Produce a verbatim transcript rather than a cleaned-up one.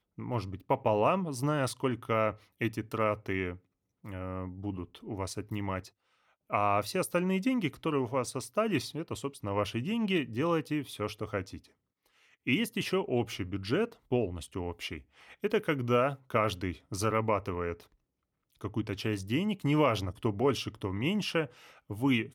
Может быть, пополам, зная, сколько эти траты, э, будут у вас отнимать. А все остальные деньги, которые у вас остались, это, собственно, ваши деньги. Делайте всё, что хотите. И есть еще общий бюджет, полностью общий. Это когда каждый зарабатывает какую-то часть денег, неважно, кто больше, кто меньше, вы